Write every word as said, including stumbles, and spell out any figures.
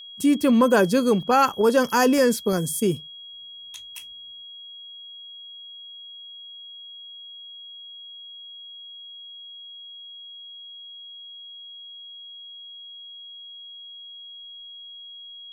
Titin Magajin Rumfa wajen Alliance Francaise.